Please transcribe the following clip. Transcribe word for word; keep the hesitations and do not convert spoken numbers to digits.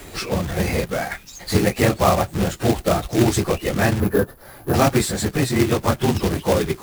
on rehevää. Sille kelpaavat myös puhtaat kuusikot ja männiköt, ja Lapissa se pesii jopa tunturikoivikot.